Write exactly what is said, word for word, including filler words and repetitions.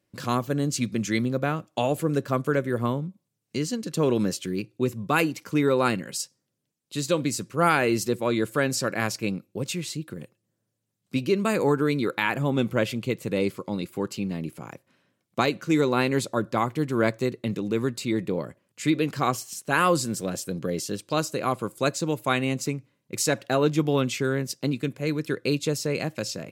confidence you've been dreaming about, all from the comfort of your home, isn't a total mystery with Byte clear aligners. Just don't be surprised if all your friends start asking, what's your secret? Begin by ordering your at-home impression kit today for only fourteen ninety-five dollars. Byte clear aligners are doctor-directed and delivered to your door. Treatment costs thousands less than braces, plus they offer flexible financing, accept eligible insurance, and you can pay with your H S A F S A.